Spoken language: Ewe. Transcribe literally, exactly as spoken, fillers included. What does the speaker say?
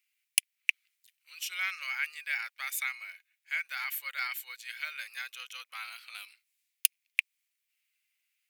Ŋutsu la nɔ anyi ɖe akpasa me heda afɔ ɖe afɔ dzi hele nyadzɔdzɔgbalẽ xlẽm.